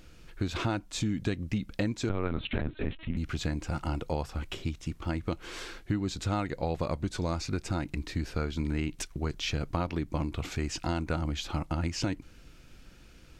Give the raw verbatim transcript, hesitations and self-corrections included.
who's had to dig deep into her inner strength, S T V presenter and author Katie Piper, who was the target of a brutal acid attack in two thousand eight, which uh, badly burned her face and damaged her eyesight.